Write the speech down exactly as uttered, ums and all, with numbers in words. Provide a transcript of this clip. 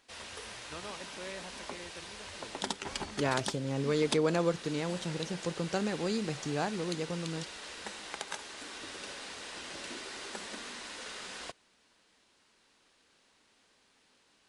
No, no, esto es hasta que termine el juego. Ya, genial, oye, qué buena oportunidad, muchas gracias por contarme. Voy a investigar luego ya cuando me...